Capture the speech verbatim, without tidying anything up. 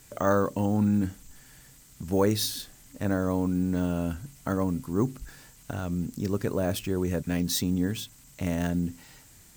our own voice and our own uh, our own group. Um, you look at last year, we had nine seniors, and